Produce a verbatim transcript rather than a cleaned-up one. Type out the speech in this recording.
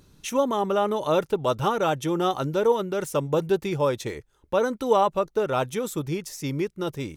શ્વમામલાનો અર્થ બધાં રાજ્યોના અંદરોઅંદર સંબંધથી હોય છે, પરંતુ આ ફક્ત રાજ્યો સુધી જ સીમિત નથી.